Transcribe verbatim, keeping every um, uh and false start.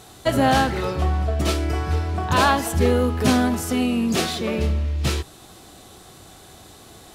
I still can't seem to shake.